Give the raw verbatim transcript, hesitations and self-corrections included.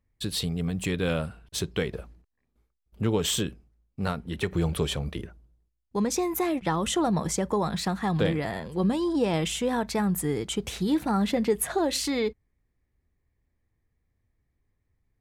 事情你们觉得是对的，如果是，那也就不用做兄弟了。我们现在饶恕了某些过往伤害我们的人，我们也需要这样子去提防，甚至测试